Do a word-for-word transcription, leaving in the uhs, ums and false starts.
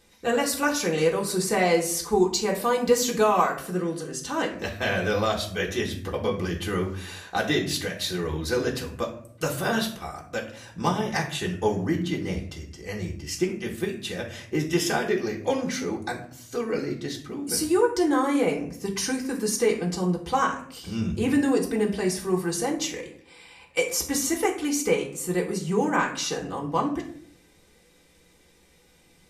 Now, less flatteringly, it also says, quote, he had fine disregard for the rules of his time. The last bit is probably true. I did stretch the rules a little, but the first part, that my action originated any distinctive feature, is decidedly untrue and thoroughly disproven. So you're denying the truth of the statement on the plaque, mm. even though it's been in place for over a century. It specifically states that it was your action on one particular